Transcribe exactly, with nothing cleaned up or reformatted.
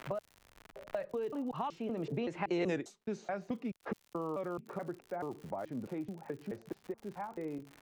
but but how she in the bees in it this as cookie cutter fabric fabrication the case that you this have a